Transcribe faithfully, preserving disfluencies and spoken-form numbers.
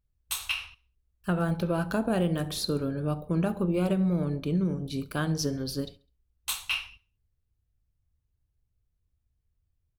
Abantu ba Kabare na Kisoro nibakunda kubyara emondi nungi kandi zinuzire.